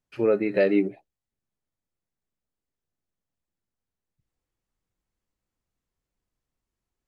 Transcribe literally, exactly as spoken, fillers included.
الصورة دي تقريبا.